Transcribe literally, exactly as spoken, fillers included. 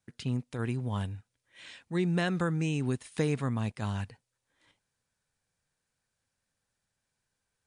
thirteen thirty-one. Remember me with favor, my God.